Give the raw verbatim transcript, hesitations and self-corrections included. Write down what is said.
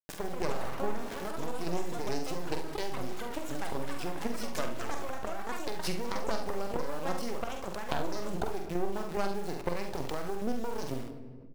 no tienen derecho de ética ni condición principal. Sigue un paso la programativa. Ahora en un colectivo más grande se puede encontrar los mismos resultados.